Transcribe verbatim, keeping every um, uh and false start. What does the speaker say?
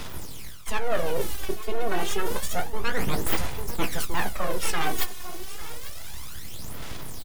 Generally, continuation of certain elements is not fully solved.